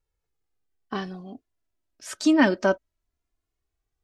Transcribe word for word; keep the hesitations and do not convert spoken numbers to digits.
あの、好きな歌